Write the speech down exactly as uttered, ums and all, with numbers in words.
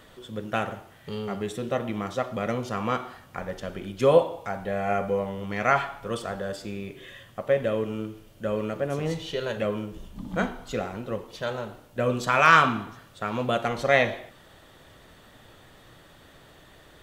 sebentar. Hmm. Habis itu ntar dimasak bareng sama ada cabai hijau, ada bawang merah, terus ada si apa ya, daun daun apa namanya? Silan. Daun, hah? Cilantro. Salam. Daun salam sama batang serai.